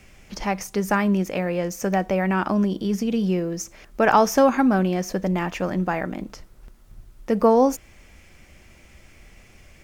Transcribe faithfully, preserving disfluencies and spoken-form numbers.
Architects design these areas so that they are not only easy to use, but also harmonious with the natural environment. The goals